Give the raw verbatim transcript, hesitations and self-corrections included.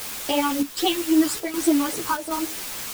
And Camping in the Springs and West Puzzle.